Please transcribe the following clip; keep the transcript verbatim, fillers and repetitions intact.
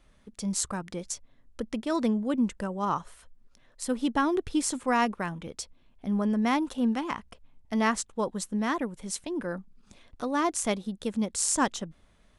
and scrubbed it, but the gilding wouldn't go off. So he bound a piece of rag round it, and when the man came back and asked what was the matter with his finger, the lad said he'd given it such a